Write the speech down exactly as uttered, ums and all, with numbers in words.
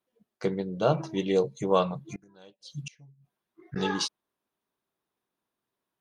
Комендант велел Ивану Игнатьичу навести